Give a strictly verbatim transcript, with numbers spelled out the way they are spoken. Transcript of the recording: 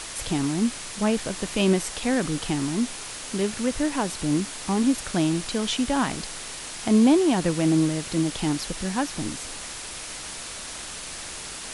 Cameron, wife of the famous Caribou Cameron, lived with her husband on his claim till she died, and many other women lived in the camps with their husbands.